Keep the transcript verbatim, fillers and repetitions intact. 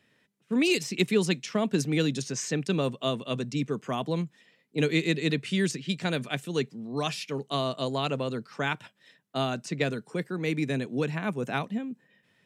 For me, it's, it feels like Trump is merely just a symptom of of, of a deeper problem. You know, it, it appears that he kind of, I feel like, rushed a, a lot of other crap uh, together quicker maybe than it would have without him.